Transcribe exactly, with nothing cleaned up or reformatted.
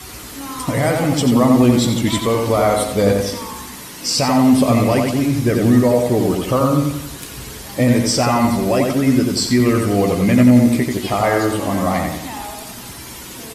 There has been some rumbling since we spoke last that sounds unlikely that Rudolph will return, and it sounds likely that the Steelers will at a minimum kick the tires on Ryan.